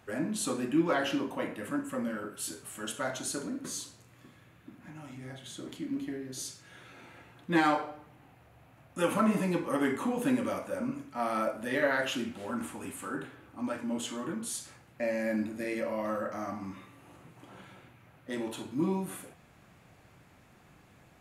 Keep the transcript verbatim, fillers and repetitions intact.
So they do actually look quite different from their first batch of siblings. I know you guys are so cute and curious. Now, the funny thing, or the cool thing about them, uh, they are actually born fully furred, unlike most rodents, and they are um, able to move